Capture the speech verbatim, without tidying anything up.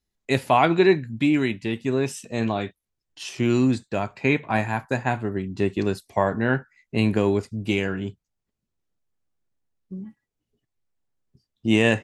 If I'm gonna be ridiculous and like choose duct tape, I have to have a ridiculous partner and go with Gary. Yeah,